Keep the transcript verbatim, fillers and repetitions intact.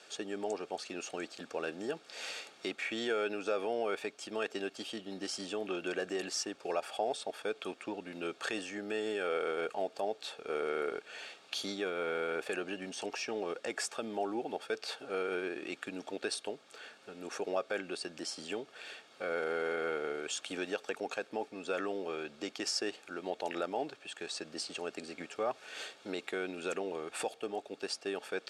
Enseignements, je pense qu'ils nous seront utiles pour l'avenir. Et puis euh, nous avons effectivement été notifiés d'une décision de, de l'A D L C pour la France, en fait, autour d'une présumée euh, entente euh, qui euh, fait l'objet d'une sanction euh, extrêmement lourde, en fait, euh, et que nous contestons. Nous ferons appel de cette décision, euh, ce qui veut dire très concrètement que nous allons euh, décaisser le montant de l'amende, puisque cette décision est exécutoire, mais que nous allons euh, fortement contester, en fait,